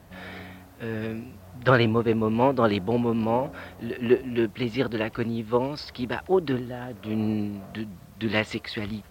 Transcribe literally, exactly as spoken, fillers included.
Hem, dans les mauvais moments, dans les bons moments, le le le plaisir de la connivence qui va au-delà d'une de de la sexualité.